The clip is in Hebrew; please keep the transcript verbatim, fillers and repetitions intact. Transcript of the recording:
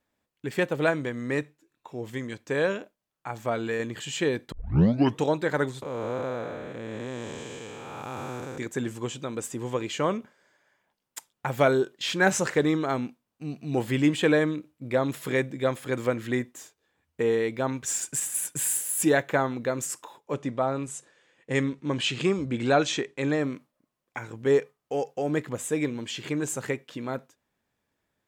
לפי הטבלה הם באמת קרובים יותר, אבל אני חושב שטורונטו אחד הקבוצות תרצה לפגוש אותם בסיבוב הראשון, אבל שני השחקנים המובילים שלהם, גם פרד, גם פרד ון וליט, גם סייקם, גם סקוטי בארנס, הם ממשיכים בגלל שאין להם הרבה עומק בסגל, ממשיכים לשחק כמעט